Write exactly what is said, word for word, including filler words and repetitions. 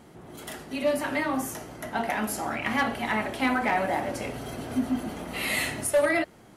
You doing something else? Okay, I'm sorry. I have a, I have a camera guy with attitude. So we're going to